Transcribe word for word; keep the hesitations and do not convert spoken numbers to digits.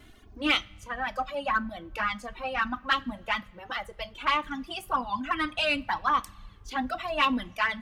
เนี่ยฉันก็พยายามเหมือนกันฉันพยายามมากๆเหมือนกันถึงแม้มันอาจจะเป็นแค่ครั้งที่สองเท่านั้นเองแต่ว่าฉันก็พยายามเหมือนกัน